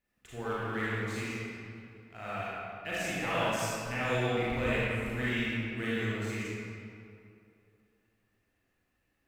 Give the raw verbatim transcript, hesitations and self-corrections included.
toward the regular season. Uh, F C Dallas now will be playing three regular season